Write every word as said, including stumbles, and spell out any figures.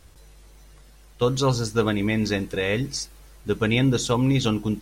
Tots els esdeveniments entre ells depenien de somnis on continuaven